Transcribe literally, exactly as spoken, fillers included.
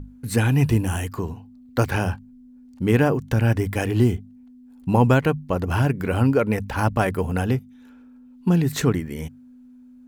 जाने दिन आएको तथा मेरा उत्तराधिकारीले मबाट पदभार ग्रहण गर्ने थाहा पाएको हुनाले मैले छोडिदिएँ।